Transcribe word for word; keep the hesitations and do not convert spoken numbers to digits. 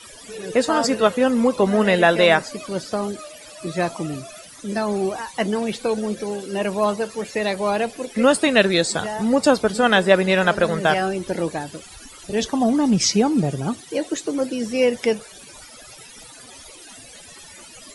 Es una situación muy común en la aldea. Situación ya común. No, no estoy muy nerviosa por ser ahora porque... No estoy nerviosa. Muchas personas ya vinieron a preguntar. Ya he interrogado. Pero es como una misión, ¿verdad? Yo costumo decir que